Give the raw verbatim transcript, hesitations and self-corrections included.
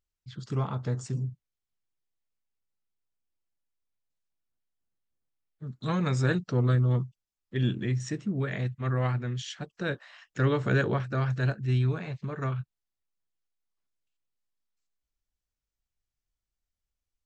شفت الوقعة بتاعت سيبو؟ اه انا زعلت والله ان هو ال- السيتي وقعت مرة واحدة، مش حتى تراجع في أداء واحدة واحدة، لا دي وقعت مرة واحدة.